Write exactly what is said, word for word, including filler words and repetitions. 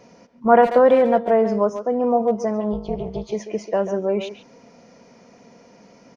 Моратории на производство не могут заменить юридически связывающие